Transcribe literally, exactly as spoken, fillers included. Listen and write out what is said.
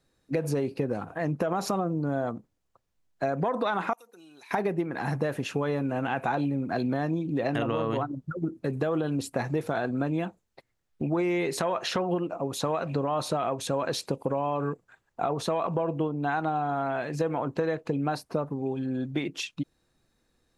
جت زي كده انت مثلا. آه، برضو انا حاطط الحاجه دي من اهدافي شويه ان انا اتعلم الماني، لان حلو قوي. برضو انا الدول- الدوله المستهدفه المانيا. وسواء شغل او سواء دراسه او سواء استقرار، او سواء برضو ان انا زي ما قلت لك الماستر والبي اتش دي